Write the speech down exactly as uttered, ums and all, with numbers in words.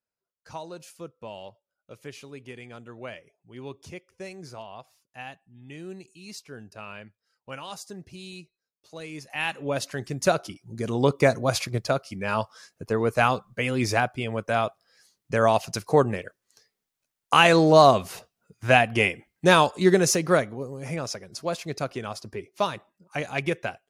college football officially getting underway. We will kick things off at noon Eastern time when Austin Peay plays at Western Kentucky. We'll get a look at Western Kentucky now that they're without Bailey Zappi and without their offensive coordinator. I love that game. Now, you're going to say, Greg, hang on a second. It's Western Kentucky and Austin Peay. Fine. I, I get that.